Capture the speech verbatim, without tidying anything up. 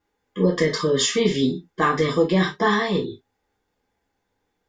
doit être suivi par des regards pareils.